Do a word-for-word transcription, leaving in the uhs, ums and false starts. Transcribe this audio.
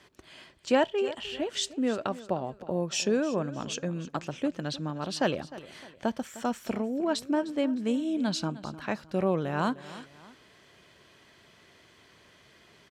Jerry hreifst mjög af Bob og sögunum hans um alla hlutina sem hann var að selja. Þetta það þróast með þeim vinasamband hægt og rólega